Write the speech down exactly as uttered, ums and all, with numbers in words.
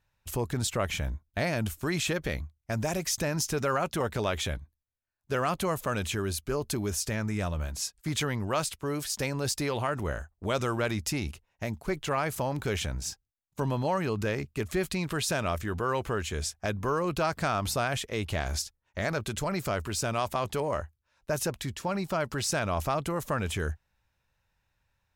full construction, and free shipping, and that extends to their outdoor collection. Their outdoor furniture is built to withstand the elements, featuring rust-proof stainless steel hardware, weather-ready teak, and quick-dry foam cushions. For Memorial Day, get fifteen percent off your Burrow purchase at burrow.com slash ACAST and up to twenty-five percent off outdoor. That's up to twenty-five percent off outdoor furniture